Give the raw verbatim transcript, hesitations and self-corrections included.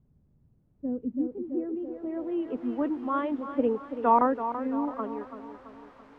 So if you can hear me clearly, if you wouldn't mind just hitting star two on your